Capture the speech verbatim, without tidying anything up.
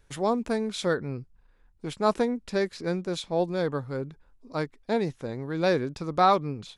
There's one thing certain. There's nothing takes in this whole neighborhood like anything related to the Bowdens.